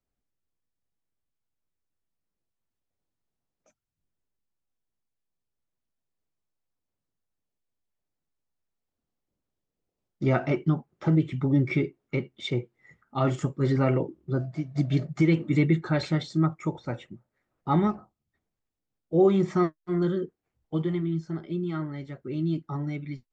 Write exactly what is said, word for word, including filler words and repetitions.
Ya etno tabii ki bugünkü et, şey avcı toplacılarla da di- di- bir, direkt birebir karşılaştırmak çok saçma. Ama o insanları, o dönemin insanı en iyi anlayacak ve en iyi anlayabilecek